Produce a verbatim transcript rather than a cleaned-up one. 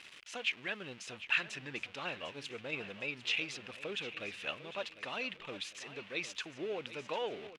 Such remnants of pantomimic dialogue as remain in the main chase of the photoplay film are but guideposts in the race toward the goal.